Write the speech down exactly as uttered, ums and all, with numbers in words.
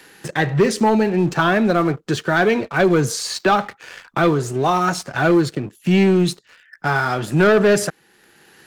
At this moment in time that I'm describing, I was stuck. I was lost. I was confused. Uh, I was nervous.